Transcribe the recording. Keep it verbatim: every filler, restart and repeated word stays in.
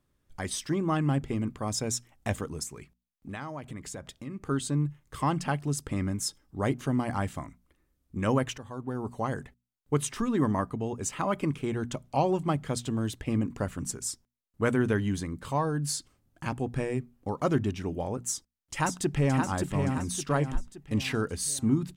I streamlined my payment process effortlessly. Now I can accept in-person, contactless payments right from my iPhone. No extra hardware required. What's truly remarkable is how I can cater to all of my customers' payment preferences. Whether they're using cards, Apple Pay, or other digital wallets, Tap to Pay on iPhone and Stripe ensure a smooth